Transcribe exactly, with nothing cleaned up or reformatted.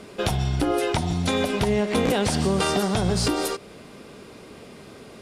de aquellas cosas